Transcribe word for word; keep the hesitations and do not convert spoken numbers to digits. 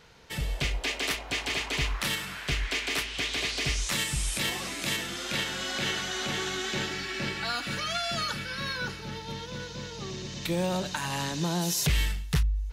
Girl, I must